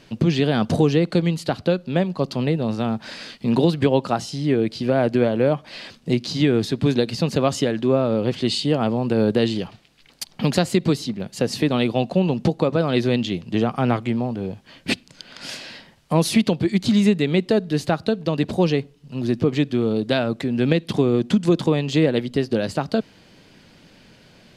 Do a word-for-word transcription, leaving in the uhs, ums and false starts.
On peut gérer un projet comme une start-up, même quand on est dans un, une grosse bureaucratie euh, qui va à deux à l'heure et qui euh, se pose la question de savoir si elle doit euh, réfléchir avant d'agir. Donc ça, c'est possible. Ça se fait dans les grands comptes, donc pourquoi pas dans les O N G? Déjà, un argument de... Ensuite, on peut utiliser des méthodes de start-up dans des projets. Donc vous n'êtes pas obligé de, de, de mettre toute votre O N G à la vitesse de la start-up.